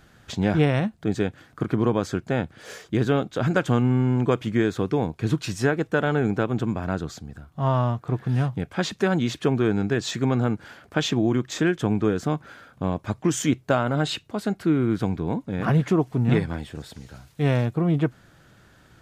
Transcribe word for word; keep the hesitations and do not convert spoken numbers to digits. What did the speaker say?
냐 예. 또 이제 그렇게 물어봤을 때 예전 한 달 전과 비교해서도 계속 지지하겠다라는 응답은 좀 많아졌습니다. 아 그렇군요. 예, 팔십 대 한 이십 정도였는데 지금은 한 팔십오, 육, 칠 정도에서 어, 바꿀 수 있다는 한 십 퍼센트 정도. 예. 많이 줄었군요. 예, 많이 줄었습니다. 예, 그럼 이제